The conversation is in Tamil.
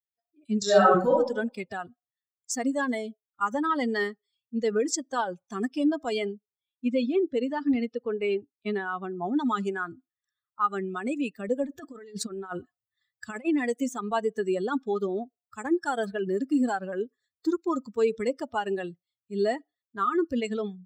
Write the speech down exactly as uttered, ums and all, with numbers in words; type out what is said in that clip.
என்று அவள் கோபத்துடன் கேட்டாள். சரிதானே, அதனால் என்ன? இந்த வெளிச்சத்தால் தனக்கு என்ன பயன்? இதை ஏன் பெரிதாக நினைத்து கொண்டேன் என அவன் மௌனமாகினான். அவன் மனைவி கடுகடுத்த குரலில் சொன்னாள். கடை நடத்தி சம்பாதித்தது எல்லாம் போதும், கடன்காரர்கள் நெருக்குகிறார்கள். திருப்பூருக்கு போய் பிழைக்க பாருங்கள். இல்ல நானும் பிள்ளைகளும்